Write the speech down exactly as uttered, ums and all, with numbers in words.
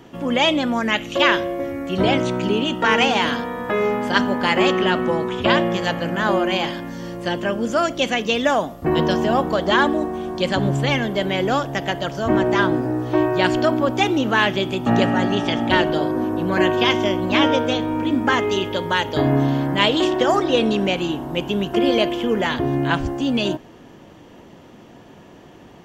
που λένε μοναξιά, τη λένε σκληρή παρέα. Θα έχω καρέκλα από οξιά και θα περνάω ωραία. Θα τραγουδώ και θα γελώ, με το Θεό κοντά μου και θα μου φαίνονται μελό τα κατορθώματά μου. Γι' αυτό ποτέ μη βάζετε την κεφαλή σας κάτω. Η μοναξιά σας νοιάζεται πριν πάτε στον πάτο. Να είστε όλοι ενήμεροι με τη μικρή λεξούλα. Αυτή είναι η